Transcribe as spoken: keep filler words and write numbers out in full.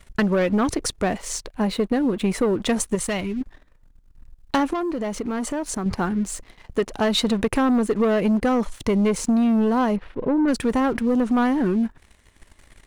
and were it not expressed, I should know what you thought just the same. I have wondered at it myself sometimes, that I should have become, as it were, engulfed in this new life, almost without will of my own.